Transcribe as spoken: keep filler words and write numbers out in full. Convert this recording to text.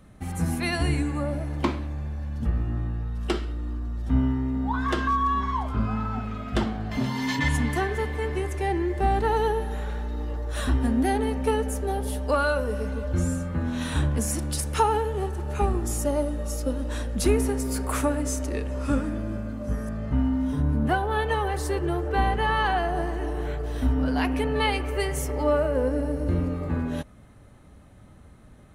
To fill you up. Sometimes I think it's getting better, and then it gets much worse. Is it just part of the process? Well, Jesus Christ, it hurts. Though I know I should know better, well, I can make this work.